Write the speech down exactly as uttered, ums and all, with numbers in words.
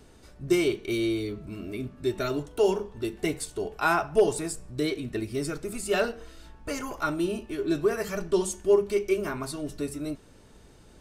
de, eh, de traductor de texto a voces de inteligencia artificial, pero a mí eh, les voy a dejar dos porque en Amazon ustedes tienen